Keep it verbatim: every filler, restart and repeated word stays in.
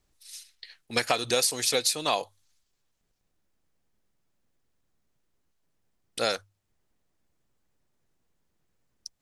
o mercado de ações tradicional. É,